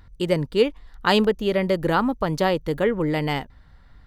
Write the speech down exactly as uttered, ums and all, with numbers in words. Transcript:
இதன் கீழ் ஐம்பத்தி இரண்டு கிராம பஞ்சாயத்துகள் உள்ளன.